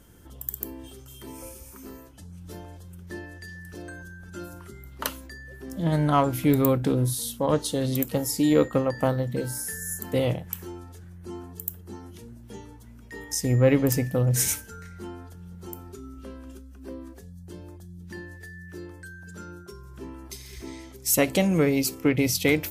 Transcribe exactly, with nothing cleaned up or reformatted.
And now if you go to swatches, you can see your color palette is there. See, very basic colors. Second way is pretty straightforward.